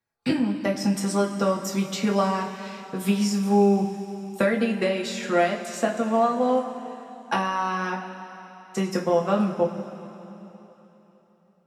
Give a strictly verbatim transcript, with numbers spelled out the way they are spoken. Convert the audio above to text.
Tak som cez leto cvičila výzvu thirty day shred sa to volalo a tedy to bolo veľmi popularné.